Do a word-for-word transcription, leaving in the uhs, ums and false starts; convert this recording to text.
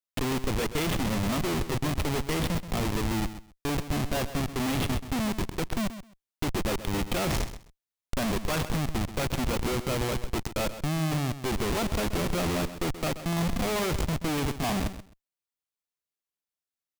So with the vacation or another adventure vacation, I will leave full contact information in the description. If you'd like to reach us, send a question to questions at real travel experts dot com, visit our website, real travel experts dot com, or simply leave a comment.